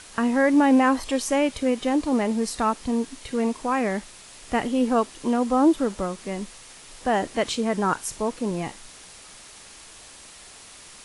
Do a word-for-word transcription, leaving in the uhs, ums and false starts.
I heard my master say to a gentleman who stopped in to inquire that he hoped no bones were broken, but that she had not spoken yet.